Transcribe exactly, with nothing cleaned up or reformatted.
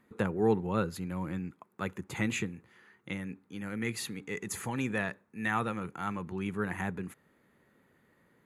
that world was, you know, and like the tension. And, you know, it makes me, it's funny that now that I'm a, I'm a believer and I have been